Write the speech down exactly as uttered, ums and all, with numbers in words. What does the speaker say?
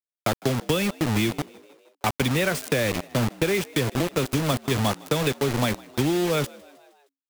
Acompanhe comigo. A primeira série são três perguntas, uma afirmação, depois mais duas,